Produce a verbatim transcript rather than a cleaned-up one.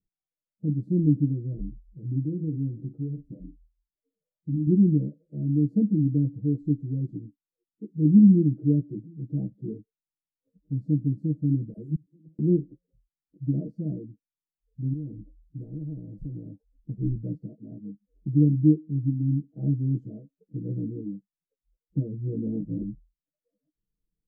and send them to the realm. And we go to the realm to correct them. And you get in there, and there's something about the whole situation. They really need to correct it to talk to us. There's something so funny about it. Wait to be outside the room, down the hall somewhere, before you bust out laughing. But you got to do it with your out of earshot, so they don't hear you. That was really the whole thing.